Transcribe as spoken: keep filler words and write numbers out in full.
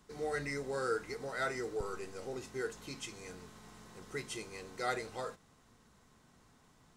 Get more into your word, get more out of your word, and the Holy Spirit's teaching and, and preaching and guiding heart.